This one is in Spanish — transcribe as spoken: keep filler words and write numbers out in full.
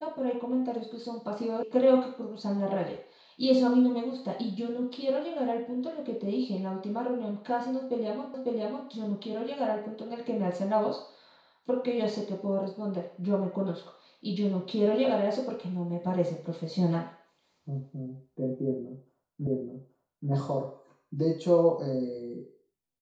pero hay comentarios que son pasivos, creo que cruzan la raya. Y eso a mí no me gusta. Y yo no quiero llegar al punto en lo que te dije. En la última reunión casi nos peleamos, nos peleamos. Yo no quiero llegar al punto en el que me alcen la voz porque yo sé que puedo responder. Yo me conozco. Y yo no quiero llegar a eso porque no me parece profesional. Uh-huh, te entiendo, entiendo. Mejor. De hecho, eh,